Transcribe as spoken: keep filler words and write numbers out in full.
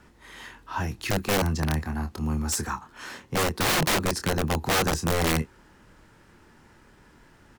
はい、休憩なんじゃないかなと思いますが、えっと、よんぱくいつかで僕はですね、